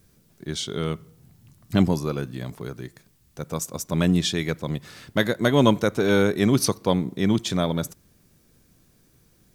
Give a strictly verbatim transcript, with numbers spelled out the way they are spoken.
És ö, nem hozzá el egy ilyen folyadék. Tehát azt, azt a mennyiséget, ami... Meg, megmondom, tehát ö, én úgy szoktam, én úgy csinálom ezt,